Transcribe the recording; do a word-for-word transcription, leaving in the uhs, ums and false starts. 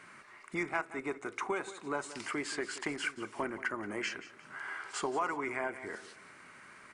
You have to get the twist less than three sixteenths from the point of termination. So what do we have here?